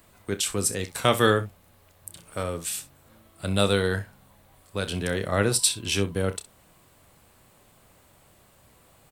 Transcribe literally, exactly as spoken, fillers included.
which was a cover of another legendary artist, Gilberto